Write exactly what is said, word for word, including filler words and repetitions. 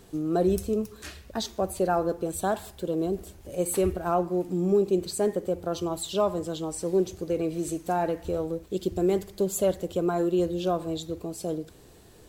marítimo. Acho que pode ser algo a pensar futuramente. É sempre algo muito interessante até para os nossos jovens, os nossos alunos poderem visitar aquele equipamento que estou certa que a maioria dos jovens do Conselho